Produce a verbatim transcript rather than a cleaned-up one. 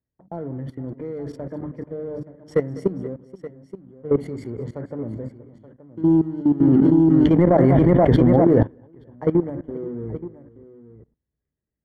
álbumes, sino que saca más que todo sencillo. Eh, sí, sí, exactamente. Y, y tiene varias, tiene varias, que son movidas. Hay una que